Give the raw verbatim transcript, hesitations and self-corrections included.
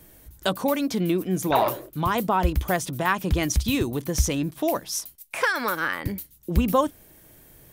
According to Newton's law, my body pressed back against you with the same force. Come on. We both